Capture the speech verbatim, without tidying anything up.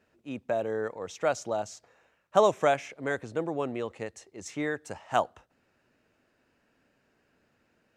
eat better or stress less, HelloFresh, America's number one meal kit, is here to help.